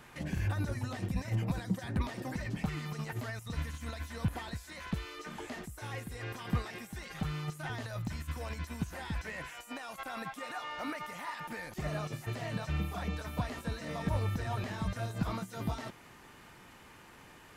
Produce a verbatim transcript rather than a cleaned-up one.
I know you liking it when I grab the mic and rip. Even your friends look at you like you're a pile of shit. Size it, popping like it's it. Side of these corny dudes rapping. So now it's time to get up and make it happen. Get up, stand up, fight the fight to live. I won't fail now cause I'm a survivor.